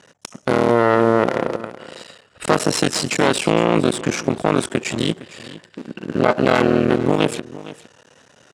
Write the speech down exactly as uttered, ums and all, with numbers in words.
Euh, face à cette situation, de ce que je comprends, de ce que tu dis, la, la, le bon réflexe.